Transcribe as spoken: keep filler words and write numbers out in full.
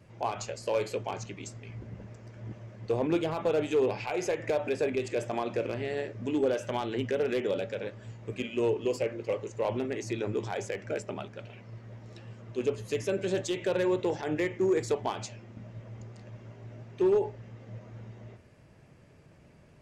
पाँच है, सौ एक सौ पाँच के बीच में। तो हम लोग यहाँ पर अभी जो हाई साइड का प्रेशर गेज का इस्तेमाल कर रहे हैं, ब्लू वाला इस्तेमाल नहीं कर रहे, रेड वाला कर रहे हैं, क्योंकि लो लो साइड में थोड़ा कुछ प्रॉब्लम है, इसीलिए हम लोग हाई साइड का इस्तेमाल कर रहे हैं। तो जब सेक्शन प्रेशर चेक कर रहे हो तो हंड्रेड टू एक सौ पाँच है। तो